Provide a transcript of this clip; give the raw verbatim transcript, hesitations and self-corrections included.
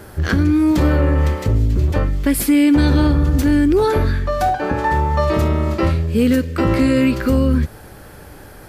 Amoureux, passer ma robe noire et le coquelicot